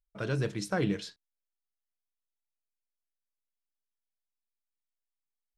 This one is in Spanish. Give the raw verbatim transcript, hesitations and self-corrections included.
batallas de freestylers.